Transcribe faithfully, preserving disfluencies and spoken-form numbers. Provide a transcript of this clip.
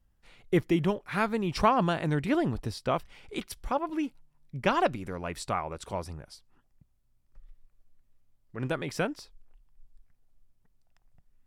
If they don't have any trauma and they're dealing with this stuff, it's probably gotta be their lifestyle that's causing this. Wouldn't that make sense?